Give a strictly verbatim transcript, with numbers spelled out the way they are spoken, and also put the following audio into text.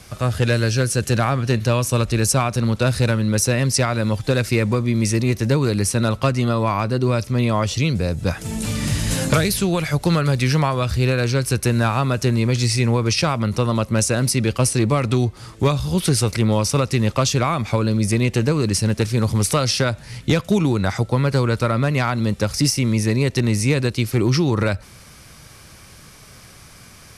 خلال جلسة عامة تواصلت إلى ساعة متأخرة من مساء أمس على مختلف أبواب ميزانية الدولة للسنة القادمة وعددها ثمانية وعشرين باب. رئيس الحكومة المهدي جمعة وخلال جلسة عامة لمجلس نواب الشعب انتظمت مساء أمس بقصر باردو وخصصت لمواصلة النقاش العام حول ميزانية الدولة لسنة ألفين وخمسة عشر، يقول أن حكومته لا ترى مانعا من تخصيص ميزانية للزيادة في الأجور